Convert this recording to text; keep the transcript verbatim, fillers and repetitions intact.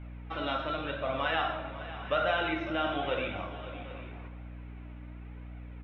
सल्लल्लाहु अलैहि वसल्लम ने फरमाया, बदअल इस्लामु गरीबा,